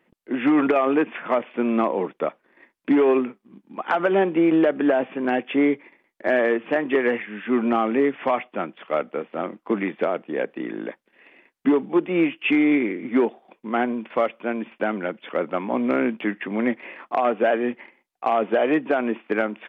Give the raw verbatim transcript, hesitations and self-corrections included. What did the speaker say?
jurnalist xastınna orta. Biyol evvelen deyirlə biləsinə ki, e, sən gərək jurnali farsdan çıxardasan, kulizadiyə deyirlər. Biyol bu deyir ki, yox, mən farsdan istəmirəm çıxardam. Ondan ötürü ki, bunu Azəri, Azərican istəyirəm çıxardam.